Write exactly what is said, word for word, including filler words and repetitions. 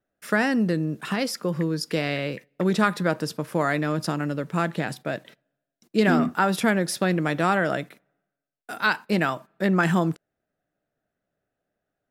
friend in high school who was gay. We talked about this before. I know it's on another podcast, but you know, mm. I was trying to explain to my daughter, like, I, you know, in my home,